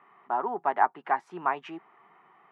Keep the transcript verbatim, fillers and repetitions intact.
baru pada aplikasi MyJP.